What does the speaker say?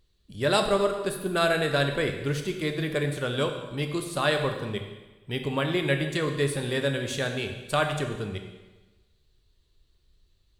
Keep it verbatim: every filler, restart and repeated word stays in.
ఎలా ప్రవర్తిస్తున్నారనే దానిపై దృష్టి కేంద్రీకరించడంలో మీకు సాయపడుతుంది, మీకు మళ్ళీ నటించే ఉద్దేశం లేదన్న విషయాన్ని చాటి చెబుతుంది.